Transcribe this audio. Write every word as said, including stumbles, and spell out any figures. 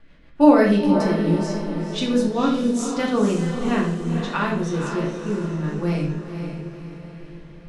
For, he continues, she was walking steadily in the path in which I was as yet feeling my way.